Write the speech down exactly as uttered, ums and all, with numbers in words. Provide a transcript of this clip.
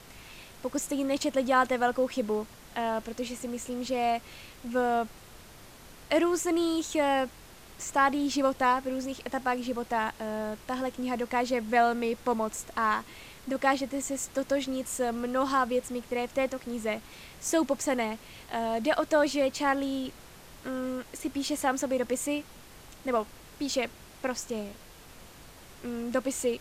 Pokud jste ji nečetli, děláte velkou chybu, uh, protože si myslím, že v různých uh, stádiích života, v různých etapách života uh, tahle kniha dokáže velmi pomoct a dokážete se stotožnit s mnoha věcmi, které v této knize jsou popsané. Uh, jde o to, že Charlie um, si píše sám sobě dopisy, nebo píše prostě um, dopisy